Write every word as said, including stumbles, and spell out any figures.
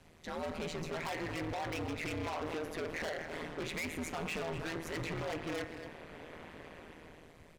No locations for hydrogen bonding between molecules to occur, which makes dysfunctional groups intermolecular